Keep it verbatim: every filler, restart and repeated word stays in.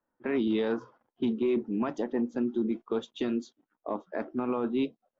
In later years he gave much attention to the questions of ethnology.